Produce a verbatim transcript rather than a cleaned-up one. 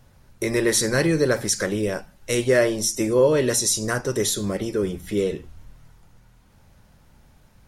En el escenario de la fiscalía, ella instigó el asesinato de su marido infiel.